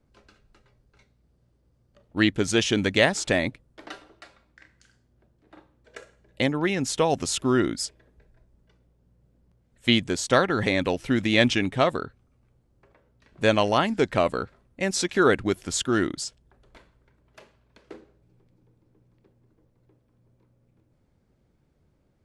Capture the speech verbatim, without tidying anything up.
Reposition the gas tank and reinstall the screws. Feed the starter handle through the engine cover. Then align the cover and secure it with the screws.